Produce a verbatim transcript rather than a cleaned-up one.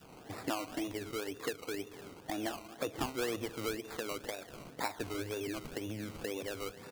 small changes really quickly, and not, it's not really just very sort of like a passive behavior, not pretty, pretty, whatever.